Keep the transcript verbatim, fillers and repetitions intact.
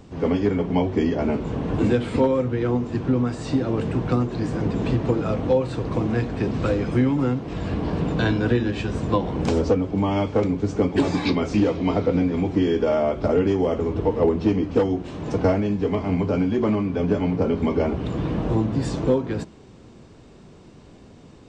Therefore, beyond diplomacy, our two countries and the people are also connected by human and religious bonds. Sannan kuma kan fuskan kuma diplomasiya kuma haka nan ne muke da tarewa da kawance mai kyau tsakanin jama'an mutanen Lebanon da jama'an mutanen kuma Ghana. On this August